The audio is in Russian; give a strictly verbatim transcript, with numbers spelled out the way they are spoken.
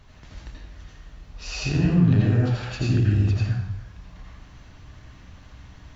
семь лет в тибете.